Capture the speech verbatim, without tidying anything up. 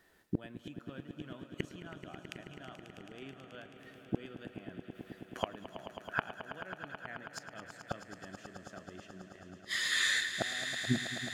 When he could, you know, is he not God? Can he not, with a wave of a wave of a hand, pardon all? What are the mechanics of, of redemption and salvation? And, um,